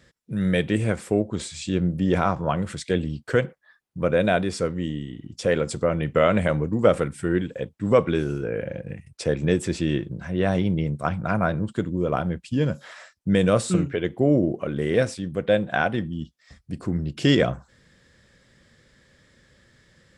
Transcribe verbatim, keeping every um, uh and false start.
med det her fokus, siger, at vi har mange forskellige køn. Hvordan er det så, vi taler til børnene i børnehaven, hvor du i hvert fald følte, at du var blevet øh, talt ned til at sige, nej, jeg er egentlig en dreng, nej, nej, nu skal du ud og lege med pigerne. Men også som mm. pædagog og lærer, sige, hvordan er det, vi, vi kommunikerer